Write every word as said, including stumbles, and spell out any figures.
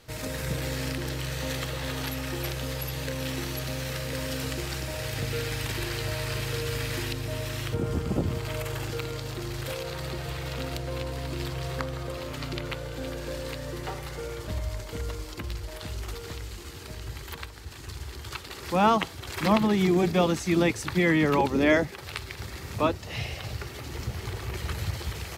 Well, normally you would be able to see Lake Superior over there, but